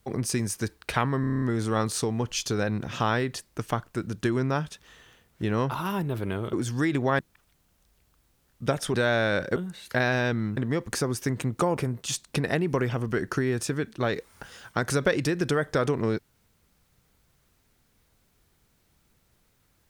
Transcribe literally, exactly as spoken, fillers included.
and scenes the camera moves around so much to then hide the fact that they're doing that, you know. Ah, I never know. It was really wide. That's what uh, it, um ended me up, because I was thinking, God, can just can anybody have a bit of creativity? Like, because I bet he did. The director, I don't know.